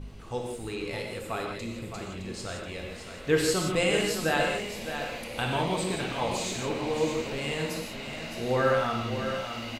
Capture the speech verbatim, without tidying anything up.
hopefully, if I do continue this idea. There's some bands that I'm almost going to call snow globe bands, or um, or um,